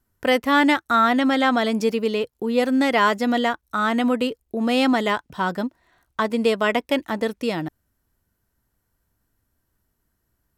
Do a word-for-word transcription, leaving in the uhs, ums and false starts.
പ്രധാന ആനമല മലഞ്ചെരിവിലെ ഉയർന്ന രാജമല ആനമുടി ഉമയമല ഭാഗം അതിന്റെ വടക്കൻ അതിർത്തിയാണ്.